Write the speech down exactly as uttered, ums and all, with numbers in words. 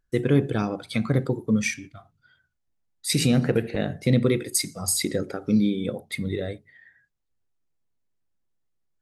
E però è brava perché ancora è poco conosciuta. Sì, sì, anche perché tiene pure i prezzi bassi in realtà, quindi ottimo direi.